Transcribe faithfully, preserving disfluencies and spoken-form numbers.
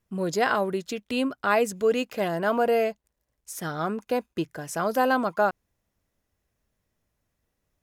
म्हजे आवडीची टीम आयज बरी खेळना मरे. सामकें पिकासांव जालां म्हाका.